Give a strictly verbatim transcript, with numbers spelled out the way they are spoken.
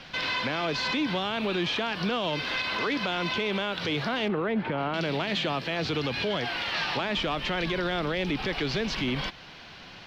Now it's Stevon with a shot, no. Rebound came out behind Rincon, and Lashoff has it on the point. Lashoff trying to get around Randy Pikuzinski.